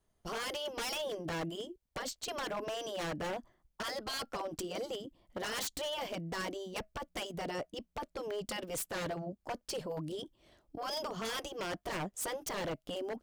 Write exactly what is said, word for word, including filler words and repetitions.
ಭಾರೀ ಮಳೆಯಿಂದಾಗಿ ಪಶ್ಚಿಮ ರೊಮೇನಿಯಾದ ಅಲ್ಬಾ ಕೌಂಟಿಯಲ್ಲಿ ರಾಷ್ಟ್ರೀಯ ಹೆದ್ದಾರಿ ಎಪ್ಪತ್ತೈದರ ಇಪ್ಪತ್ತು ಮೀಟರ್ ವಿಸ್ತಾರವು ಕೊಚ್ಚಿಹೋಗಿ ಒಂದು ಹಾದಿ ಮಾತ್ರ ಸಂಚಾರಕ್ಕೆ ಮುಕ್ತವಾಗಿದೆ.